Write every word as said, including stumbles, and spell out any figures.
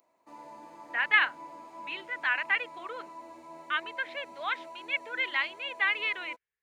দাদা, বিলটা তাড়াতাড়ি করুন, আমি তো সেই দশ মিনিট ধরে লাইনেই দাঁড়িয়ে রয়েছি।